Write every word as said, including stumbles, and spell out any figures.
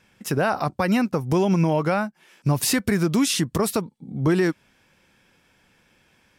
Да, оппонентов было много, но все предыдущие просто были...